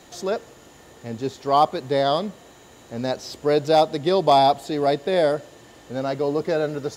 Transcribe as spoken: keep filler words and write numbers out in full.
slip and just drop it down, and that spreads out the gill biopsy right there. And then I go look at it under the